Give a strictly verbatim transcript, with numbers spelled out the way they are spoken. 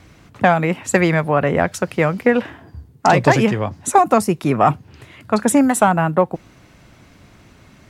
Joo niin, se viime vuoden jaksokin on kyllä aika... Se on tosi kiva. Se on tosi kiva, koska siinä me saadaan doku...